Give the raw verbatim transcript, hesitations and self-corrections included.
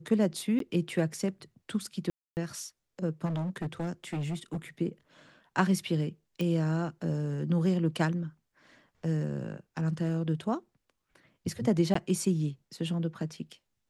que là-dessus et tu acceptes tout ce qui te traverse euh, pendant que toi, tu es juste occupé à respirer et à euh, nourrir le calme euh, à l'intérieur de toi. Est-ce que tu as déjà essayé ce genre de pratique?